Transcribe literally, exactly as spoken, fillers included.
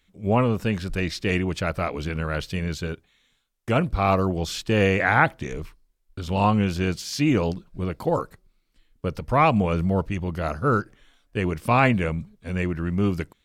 one of the things that they stated, which I thought was interesting, is that gunpowder will stay active as long as it's sealed with a cork. But the problem was more people got hurt. They would find them, and they would remove the